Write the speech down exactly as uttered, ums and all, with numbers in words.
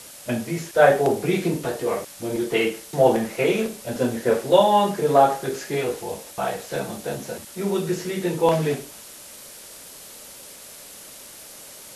And this type of breathing pattern, when you take small inhale and then you have long relaxed exhale for five, seven, ten seconds, you would be sleeping only